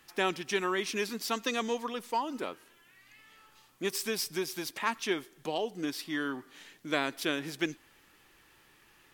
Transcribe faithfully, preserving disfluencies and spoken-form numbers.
down to generation isn't something I'm overly fond of. It's this this this patch of baldness here that uh, has been